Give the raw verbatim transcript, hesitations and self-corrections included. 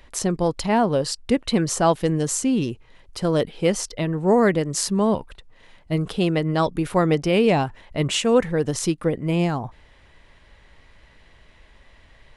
Simple Talus dipped himself in the sea, till it hissed and roared and smoked, and came and knelt before Medea and showed her the secret nail.